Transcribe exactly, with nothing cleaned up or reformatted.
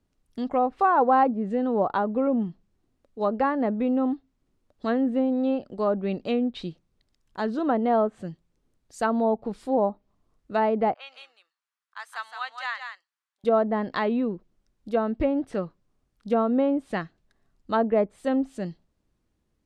Nkurɔfoɔ a wɔagye dzin wɔ agoro mu wɔ Ghana binom hɔn dzin nye Godwin Antwi, Azumah Nelson, Samuel Kufuor, Vida Enim, Asamoah Gyan, Jordan Ayew, John Pinto, John Mensah, Margaret Simpson.